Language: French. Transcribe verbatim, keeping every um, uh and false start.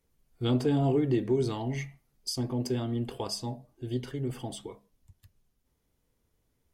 vingt et un rue des Beaux Anges, cinquante et un mille trois cents Vitry-le-François